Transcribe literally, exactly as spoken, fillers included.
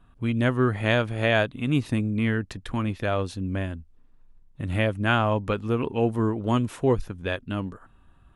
We never have had anything near to twenty thousand men, and have now but little over one-fourth of that number.